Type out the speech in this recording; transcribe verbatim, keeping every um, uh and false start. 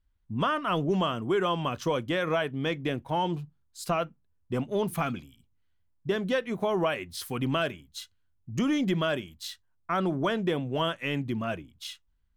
Man and woman wey don mature get right make dem come start dem own family. Dem get equal rights for the marriage, during the marriage, and when dem wan end the marriage.